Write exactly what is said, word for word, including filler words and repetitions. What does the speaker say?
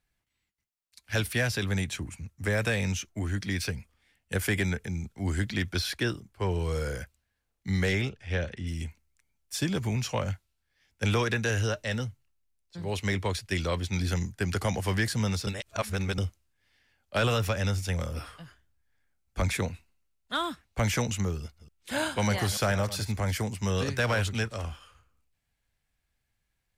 halvfjerds elleve ni tusind. Hverdagens uhyggelige ting. Jeg fik en, en uhyggelig besked på øh, mail her i tidligere på ugen, tror jeg. Den lå i den, der hedder andet. Så mm. vores mailbox er delt op i sådan ligesom dem, der kommer fra virksomheden, og sådan en afvendt med det. Og allerede for andet, så tænker man, øh, pension. Oh. Pensionsmøde. Hvor man ja. kunne signe op til sådan en pensionsmøde. Og der var jeg sådan lidt, åh.